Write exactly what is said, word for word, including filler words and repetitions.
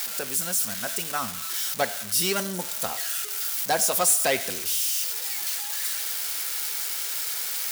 The businessman, nothing wrong. But Jivan Mukta, that's the first title.